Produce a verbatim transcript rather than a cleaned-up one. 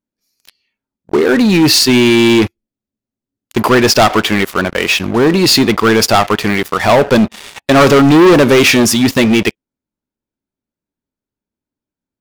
Where do you see the greatest opportunity for innovation? Where do you see the greatest opportunity for help? And, and are there new innovations that you think need to